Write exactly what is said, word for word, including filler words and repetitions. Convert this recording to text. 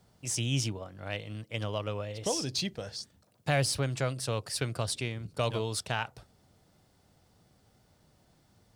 it's the easy one, right? In in a lot of ways. It's probably the cheapest. Pair of swim trunks or swim costume, goggles, yep. cap.